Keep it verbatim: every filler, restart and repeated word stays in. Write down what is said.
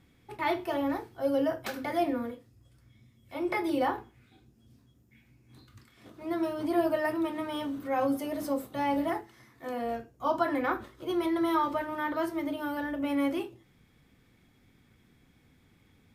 type करना और बोलो एंटर देना एंटर दीला मैं मेरे मैंने मैं ब्राउजर सॉफ्टवेयर ओपन ना ఇది మెన్న మే ఓపెన్ ఉన్నాడు బస్ మెదరి ఆగలంటే బేనేది